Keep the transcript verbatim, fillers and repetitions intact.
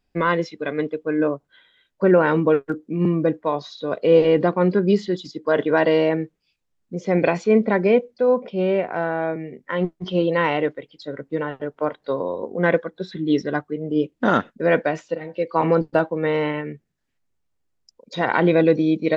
Mare sicuramente quello, quello è un, bol- un bel posto e da quanto ho visto ci si può arrivare, mi sembra, sia in traghetto che ehm, anche in aereo perché c'è proprio un aeroporto, un aeroporto sull'isola, quindi Ah, dovrebbe essere anche comoda come, cioè, a livello di, di